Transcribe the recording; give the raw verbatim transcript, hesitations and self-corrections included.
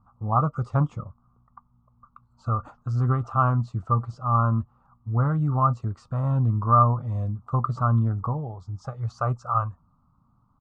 a lot of potential. So this is a great time to focus on where you want to expand and grow, and focus on your goals and set your sights on